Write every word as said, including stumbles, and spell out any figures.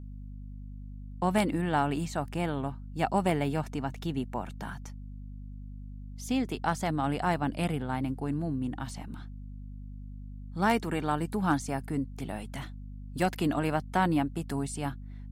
Oven yllä oli iso kello ja ovelle johtivat kiviportaat. Silti asema oli aivan erilainen kuin mummin asema. Laiturilla oli tuhansia kynttilöitä. Jotkin olivat tanjan pituisia,